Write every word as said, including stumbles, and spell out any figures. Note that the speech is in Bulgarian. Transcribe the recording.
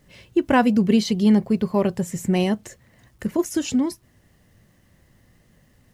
и прави добри шеги, на които хората се смеят, какво всъщност